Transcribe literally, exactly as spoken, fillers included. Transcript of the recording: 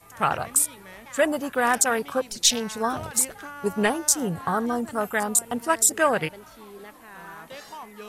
products. Trinity grads are equipped to change lives with nineteen online programs and flexibility.